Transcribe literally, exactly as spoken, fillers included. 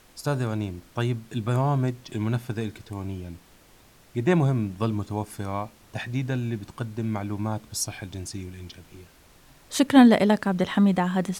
أستاذ غنيم، طيب البرامج المنفذة إلكترونيا قد إيه مهم تظل متوفرة تحديدا اللي بتقدم معلومات بالصحة الجنسية والإنجابية؟ شكرا لك عبد الحميد على هذا